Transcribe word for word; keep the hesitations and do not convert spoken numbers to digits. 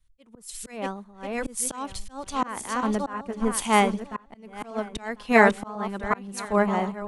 It was frail, his soft felt hat on the back of his head, and the curl of dark hair falling upon his forehead.